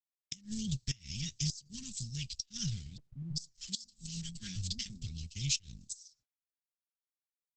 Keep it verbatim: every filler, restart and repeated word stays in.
Emerald Bay is one of Lake Tahoe's most watercraft amber locations.